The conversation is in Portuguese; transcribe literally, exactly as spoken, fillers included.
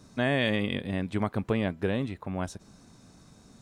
né, de uma campanha grande como essa